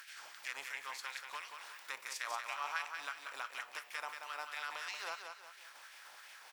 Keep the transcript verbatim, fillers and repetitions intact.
Jennifer González Colón, de que se va a trabajar en la, en la, las que eran de la medida